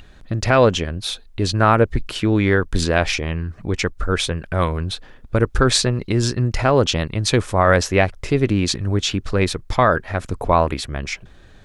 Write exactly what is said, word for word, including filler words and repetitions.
Intelligence is not a peculiar possession which a person owns, but a person is intelligent insofar as the activities in which he plays a part have the qualities mentioned.